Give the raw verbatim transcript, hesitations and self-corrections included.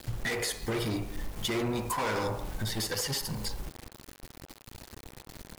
Ex-Brickie Jamie Coyle as his assistant.